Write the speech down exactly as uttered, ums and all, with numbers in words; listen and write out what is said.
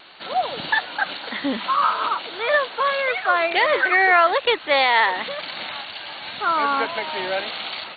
Oh, little firefighter. Good girl, look at that. That's a good picture, you ready?